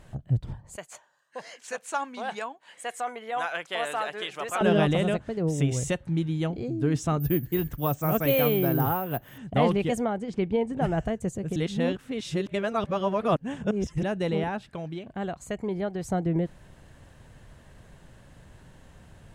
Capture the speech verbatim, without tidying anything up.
Euh, sept cents. sept cents millions. sept cents millions. Non, okay, trois cent deux, okay, je vais prendre le relais. Là. C'est sept millions deux cent deux mille trois cent cinquante dollars. Okay. Donc, hey, je l'ai quasiment dit. Je l'ai bien dit dans ma tête. C'est ça. Les chers fiches. Le Kevin en repart. C'est là, D L H, combien? Alors, sept millions deux cent deux mille.